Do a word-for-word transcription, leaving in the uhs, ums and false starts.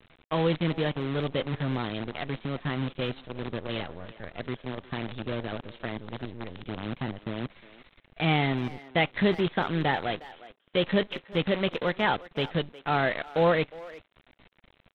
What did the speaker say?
always going to be like a little bit in her mind. Like every single time he stays just a little bit late at work, or every single time that he goes out with his friends, what he's really doing, kind of thing. And that could be something that like they could they could make it work out. They could, or or it,